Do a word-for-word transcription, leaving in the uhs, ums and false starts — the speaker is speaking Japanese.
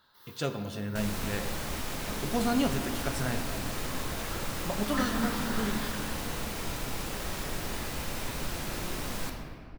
言っちゃうかもしれないんで、お子さんには絶対聞かせないですね。まあ、大人に